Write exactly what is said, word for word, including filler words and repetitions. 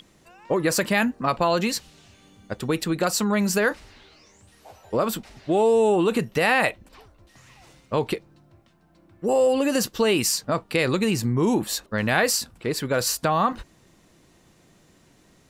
Oh, yes, I can. My apologies. Have to wait till we got some rings there. Well, that was... Whoa, look at that. Okay. Whoa, look at this place. Okay, look at these moves. Very nice. Okay, so we got a stomp.